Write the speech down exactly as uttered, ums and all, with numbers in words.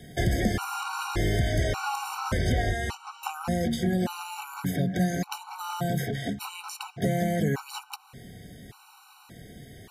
Better.